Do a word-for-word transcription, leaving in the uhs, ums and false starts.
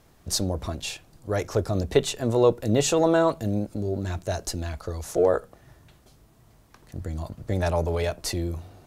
and some more punch. Right click on the pitch envelope initial amount and we'll map that to macro four. Can bring, all, bring that all the way up to